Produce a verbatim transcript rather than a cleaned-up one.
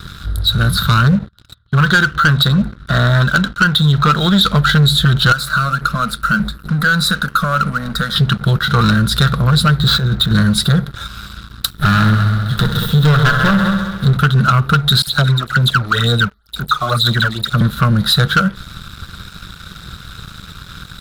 So that's fine. You want to go to printing, and under printing you've got all these options to adjust how the cards print. You can go and set the card orientation to portrait or landscape. I always like to set it to landscape. Um, you get the feeder hacker, input and output, just telling your printer where the, the cards are going to be coming from, et cetera.